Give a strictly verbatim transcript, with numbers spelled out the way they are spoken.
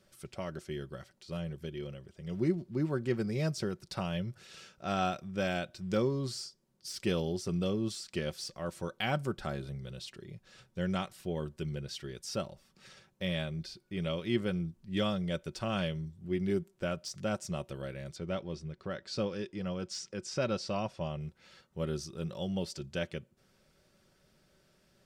photography or graphic design or video and everything. And we we were given the answer at the time uh, that those skills and those gifts are for advertising ministry. They're not for the ministry itself. And, you know, even young at the time, we knew that's that's not the right answer. That wasn't the correct. So, it, you know, it's it set us off on what is an almost a decade